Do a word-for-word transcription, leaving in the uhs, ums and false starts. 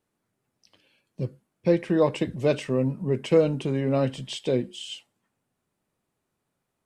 The patriotic veteran returned to the United States.